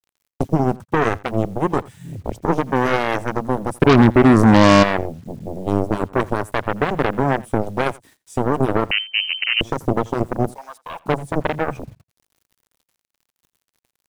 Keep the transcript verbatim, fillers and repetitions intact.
Кто это не буду. Что же было за такой гастрольный туризм, я не знаю, эпохи Остапа Бендера, будем обсуждать сегодня. Вот сейчас небольшая информационная справка, а затем продолжим.